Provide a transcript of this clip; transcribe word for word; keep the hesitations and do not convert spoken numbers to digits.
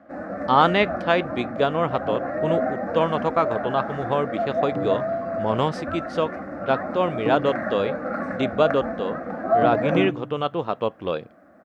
আন এক ঠাইত বিজ্ঞানৰ হাতত কোনো উত্তৰ নথকা ঘটনাসমূহৰ বিশেষজ্ঞ মনঃচিকিৎসক ডাক্তৰ মীৰা দত্তই দিব্যা দত্ত ৰাগিনীৰ ঘটনাটো হাতত লয়।